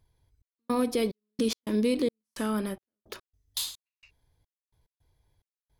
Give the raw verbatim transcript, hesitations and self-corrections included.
Moja jumlisha mbili sawa na tatu.